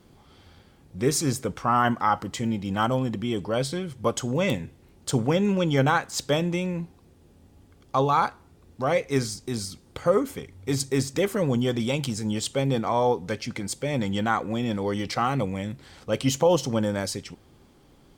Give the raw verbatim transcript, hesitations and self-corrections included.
This is the prime opportunity not only to be aggressive, but to win. To win when you're not spending a lot, right, is is perfect. It's, it's different when you're the Yankees and you're spending all that you can spend and you're not winning, or you're trying to win. Like, you're supposed to win in that situation.